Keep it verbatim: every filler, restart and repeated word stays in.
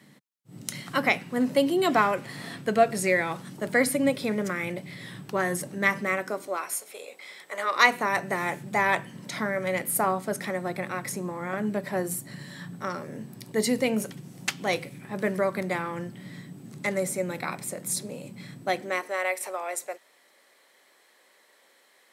Okay, when thinking about the book Zero, the first thing that came to mind was mathematical philosophy, and how I thought that that term in itself was kind of like an oxymoron, because um, the two things like have been broken down and they seem like opposites to me. Like mathematics have always been